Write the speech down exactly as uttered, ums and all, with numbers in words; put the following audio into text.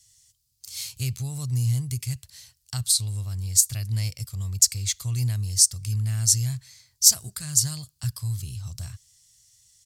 Jej pôvodný handicap, absolvovanie strednej ekonomickej školy namiesto gymnázia, sa ukázal ako výhoda.